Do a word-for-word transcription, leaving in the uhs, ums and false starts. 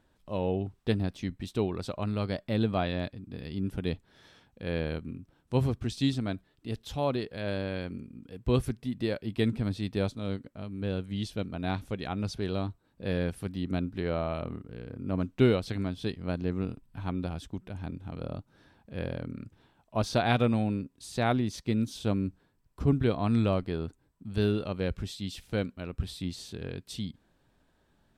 og den her type pistol, og så unlocker alle veje uh, inden for det. Uh, hvorfor prestiger man? Jeg tror det er, uh, både fordi det er, igen kan man sige, det er også noget med at vise, hvem man er for de andre spillere, uh, fordi man bliver, uh, når man dør, så kan man se, hvad level ham, der har skudt, der han har været. Uh, og så er der nogle særlige skins, som kun bliver unlocket ved at være Prestige fem eller Prestige uh, ti.